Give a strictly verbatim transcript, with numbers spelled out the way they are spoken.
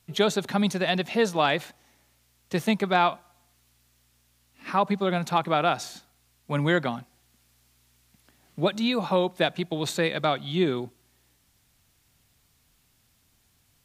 Joseph coming to the end of his life to think about how people are going to talk about us when we're gone. What do you hope that people will say about you